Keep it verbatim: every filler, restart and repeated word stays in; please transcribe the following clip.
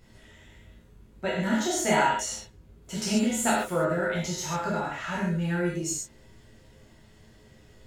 But not just that, to take it a step further and to talk about how to marry these